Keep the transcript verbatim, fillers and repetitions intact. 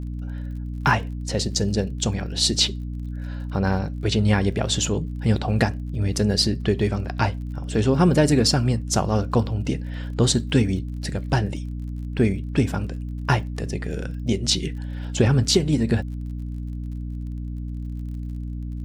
爱才是真正重要的事情。好，那维吉尼亚也表示说很有同感，因为真的是对对方的爱。好，所以说他们在这个上面找到的共同点都是对于这个伴侣对于对方的爱的这个连结，所以他们建立这个